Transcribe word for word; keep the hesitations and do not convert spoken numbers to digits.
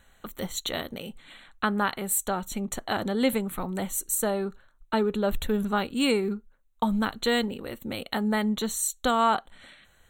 of this journey, and that is starting to earn a living from this. So I would love to invite you on that journey with me, and then just start